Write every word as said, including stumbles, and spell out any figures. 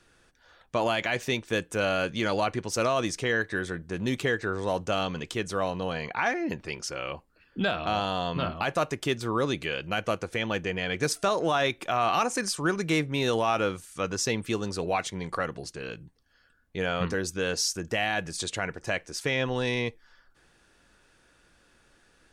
But like, I think that, uh, you know, a lot of people said, oh, these characters are the new characters are all dumb and the kids are all annoying. I didn't think so. No, um, no. I thought the kids were really good. And I thought the family dynamic, this felt like, uh, honestly, this really gave me a lot of uh, the same feelings of watching The Incredibles did. You know, hmm. there's this, the dad that's just trying to protect his family.